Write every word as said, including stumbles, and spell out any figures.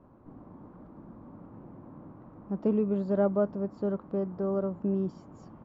а ты любишь зарабатывать сорок пять долларов в месяц